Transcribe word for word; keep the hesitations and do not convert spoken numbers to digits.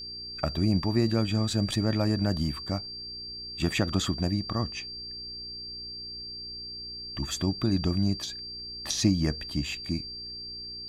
A tu jim pověděl, že ho sem přivedla jedna dívka, že však dosud neví proč. Tu vstoupili dovnitř tři jeptišky